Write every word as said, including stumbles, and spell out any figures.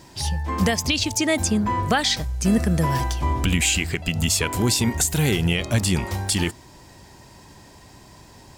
До встречи в Тинатин. Ваша Дина Канделаки. Плющиха пятьдесят восемь, строение один. Телефон